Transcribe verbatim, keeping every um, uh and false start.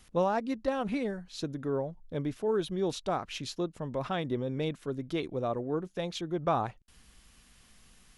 "Well, I get down here," said the girl, and before his mule stopped, she slid from behind him and made for the gate without a word of thanks or goodbye.